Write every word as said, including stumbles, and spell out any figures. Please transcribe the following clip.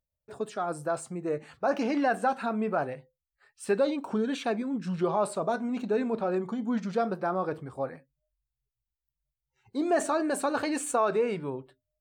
خودش رو از دست میده، بلکه هی لذت هم میبره. صدای این کولر شبیه اون جوجه هاست. بعد میبینی که داری مطالعه میکنی بوی جوجه هم به دماغت میخوره. این مثال مثال خیلی ساده ای بود،